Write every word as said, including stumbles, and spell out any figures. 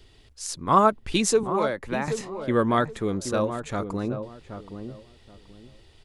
Smart piece of work, that, he remarked to himself, chuckling.